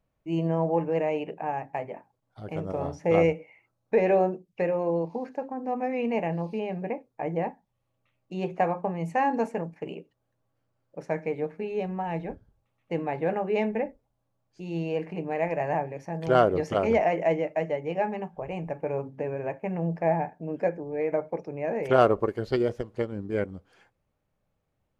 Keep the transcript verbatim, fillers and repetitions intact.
y no volver a ir a- allá. a Canadá, claro. Entonces, pero, pero justo cuando me vine era noviembre allá y estaba comenzando a hacer un frío. O sea que yo fui en mayo, de mayo a noviembre, y el clima era agradable. O sea, no, Claro, yo sé que claro. allá, allá- allá llega a menos cuarenta, pero de verdad que nunca, nunca tuve la oportunidad de... Claro, porque eso ya es en pleno invierno.